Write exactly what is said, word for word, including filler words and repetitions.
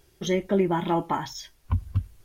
Roser que li barra el pas.